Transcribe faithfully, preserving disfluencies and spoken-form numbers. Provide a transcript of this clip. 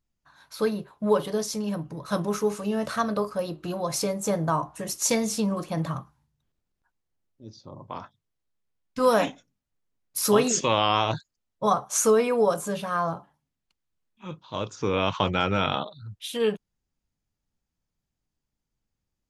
所以我觉得心里很不很不舒服，因为他们都可以比我先见到，就是先进入天堂。没错吧？对，所好扯以啊，我所以我自杀了。好扯啊，好难啊。是